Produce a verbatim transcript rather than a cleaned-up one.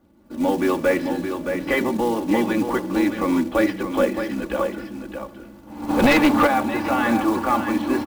Mobile base, mobile base, capable of moving quickly from place to place in the Delta. The Navy craft designed to accomplish this